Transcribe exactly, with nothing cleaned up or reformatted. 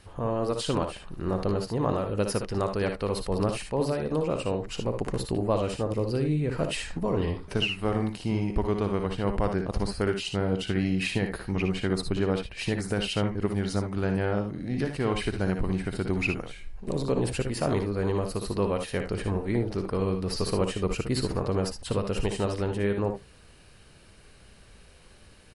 zatrzymać. Natomiast nie ma recepty na to, jak to rozpoznać, poza jedną rzeczą. Trzeba po prostu uważać na drodze i jechać wolniej. Też warunki pogodowe, właśnie opady atmosferyczne, czyli śnieg, możemy się go spodziewać. Śnieg z deszczem, również zamglenia. Jakie oświetlenia powinniśmy wtedy używać? No, zgodnie z przepisami, tutaj nie ma co cudować, jak to się mówi, tylko dostosować się do przepisów. Natomiast trzeba też mieć na względzie jedną